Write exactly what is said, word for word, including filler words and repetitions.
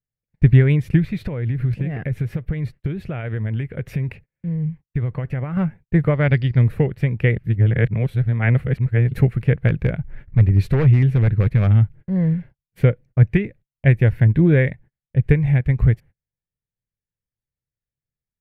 det bliver jo ens livshistorie lige pludselig. Ja. Altså så på ens dødsleje vil man ligge og tænke, mm. det var godt, jeg var her. Det kan godt være, at der gik nogle få ting galt. Vi kan lade den årsag for mig, når jeg tog forkert valg der. Men i det store hele, så var det godt, jeg var her. Mm. Så, og det, at jeg fandt ud af, at den her, den kunne jeg